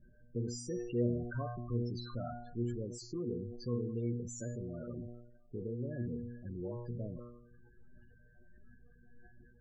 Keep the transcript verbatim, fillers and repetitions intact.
But a stiff gale caught the prince's craft, which went spooning till they made a second island, where they landed and walked about.